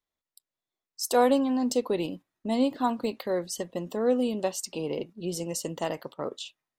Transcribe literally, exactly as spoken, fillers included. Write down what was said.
Starting in antiquity, many concrete curves have been thoroughly investigated using the synthetic approach.